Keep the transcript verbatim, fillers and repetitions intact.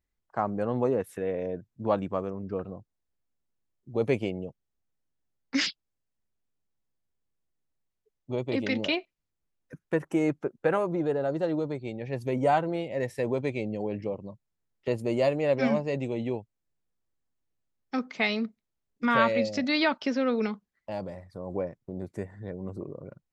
Cambio, non voglio essere Dua Lipa per un giorno. Gue pequeño. Gue E pequeño. perché? Perché p- però vivere la vita di Gue pequeño, cioè svegliarmi ed essere Gue pequeño quel giorno. Cioè svegliarmi e la prima Mm, cosa che dico io. ok. Ma apri tutti e Cioè, due gli occhi o solo uno? eh vabbè, sono Gue, quindi tutti è uno solo.